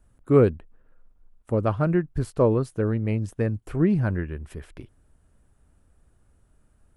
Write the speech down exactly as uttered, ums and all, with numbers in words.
Good. For the hundred pistoles there remains then three hundred and fifty.